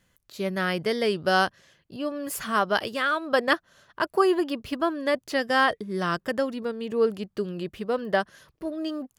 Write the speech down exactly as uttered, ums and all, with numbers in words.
ꯆꯦꯟꯅꯥꯏꯗ ꯂꯩꯕ ꯌꯨꯝꯁꯥꯕ ꯑꯌꯥꯝꯕꯅ ꯑꯀꯣꯏꯕꯒꯤ ꯐꯤꯚꯝ ꯅꯠꯇ꯭ꯔꯒ ꯂꯥꯛꯀꯗꯧꯔꯤꯕ ꯃꯤꯔꯣꯜꯒꯤ ꯇꯨꯡꯒꯤ ꯐꯤꯕꯝꯗ ꯄꯨꯛꯅꯤꯡ